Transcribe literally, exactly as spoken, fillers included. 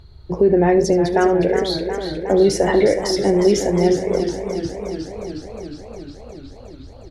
include the magazine's founders, Elisa Hendricks and Lisa Manford.